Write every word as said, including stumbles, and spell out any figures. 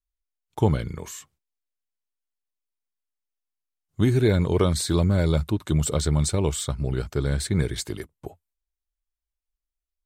Komennus. Vihreän oranssilla mäellä tutkimusaseman salossa muljahtelee sineristilippu.